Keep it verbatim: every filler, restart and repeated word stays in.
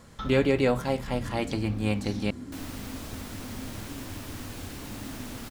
เดี๋ยวเดี๋ยวเดี๋ยวใครใครใครใจเย็นเย็นใจเย็น